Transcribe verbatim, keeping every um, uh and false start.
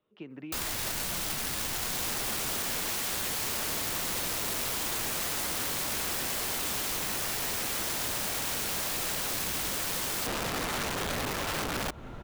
केंद्रीय